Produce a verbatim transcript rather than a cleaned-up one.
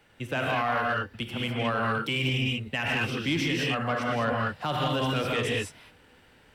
that are becoming more gaining national distribution are much more health wellness focused,